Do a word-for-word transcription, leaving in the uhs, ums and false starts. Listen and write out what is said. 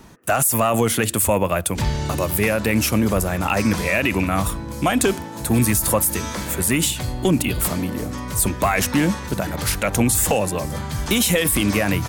Das war wohl schlechte Vorbereitung. Aber wer denkt schon über seine eigene Beerdigung nach? Mein Tipp, tun Sie es trotzdem. Für sich und Ihre Familie. Zum Beispiel mit einer Bestattungsvorsorge. Ich helfe Ihnen gerne